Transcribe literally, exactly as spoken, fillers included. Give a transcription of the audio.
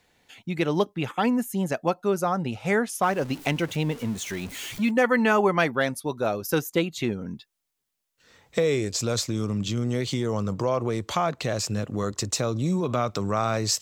You get a look behind the scenes at what goes on the hair side of the entertainment industry. You never know where my rants will go, so stay tuned. Hey, it's Leslie Odom Junior here on the Broadway Podcast Network to tell you about the rise,